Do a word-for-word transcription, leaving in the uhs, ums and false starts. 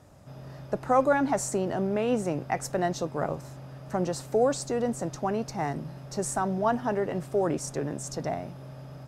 The program has seen amazing exponential growth, from just four students in twenty ten to some one hundred forty students today.